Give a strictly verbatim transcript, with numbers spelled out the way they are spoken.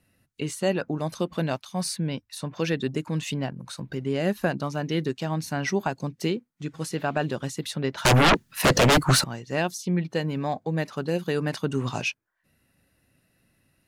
et celle où l'entrepreneur transmet son projet de décompte final, donc son P D F, dans un délai de quarante-cinq jours à compter du procès-verbal de réception des travaux, fait avec ou sans réserve, simultanément au maître d'œuvre et au maître d'ouvrage.